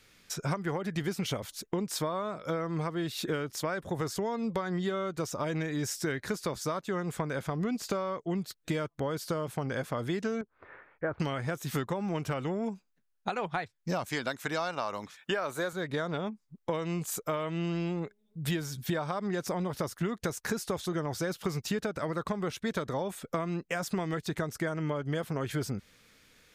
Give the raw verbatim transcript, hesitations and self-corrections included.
haben wir heute die Wissenschaft. Und zwar ähm, habe ich äh, zwei Professoren bei mir. Das eine ist äh, Christoph Saatjörn von der F H Münster und Gerd Beuster von der F H Wedel. Erstmal herzlich willkommen und hallo. Hallo, hi. Ja, vielen Dank für die Einladung. Ja, sehr, sehr gerne. Und ähm, wir, wir haben jetzt auch noch das Glück, dass Christoph sogar noch selbst präsentiert hat, aber da kommen wir später drauf. Ähm, erstmal möchte ich ganz gerne mal mehr von euch wissen.